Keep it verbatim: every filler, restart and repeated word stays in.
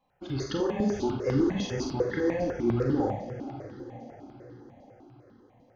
Historians would enrich this portrayal even more.